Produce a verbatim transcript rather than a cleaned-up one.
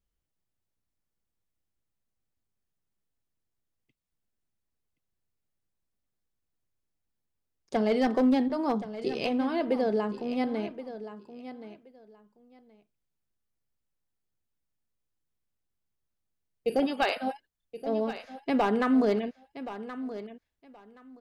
Chẳng lẽ đi làm công nhân đúng không? Chẳng lẽ đi Chị làm em công nói nhân là đúng bây giờ không? làm Chị công em nhân nói là này. bây giờ làm công nhân này. Bây giờ làm công nhân này. Chỉ có như vậy thôi. Chỉ có như Ồ, vậy thôi. em bảo năm mười Ồ, năm em bảo năm mười năm. Em bảo năm